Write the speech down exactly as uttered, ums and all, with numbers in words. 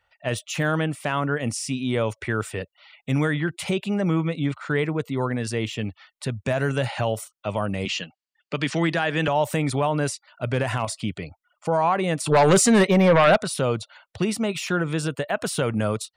as chairman, founder, and C E O of PeerFit, and where you're taking the movement you've created with the organization to better the health of our nation. But before we dive into all things wellness, a bit of housekeeping. For our audience, while listening to any of our episodes, please make sure to visit the episode notes